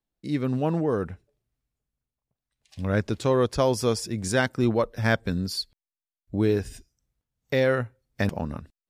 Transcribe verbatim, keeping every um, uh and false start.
even one word. All right, the Torah tells us exactly what happens with Er and Onan.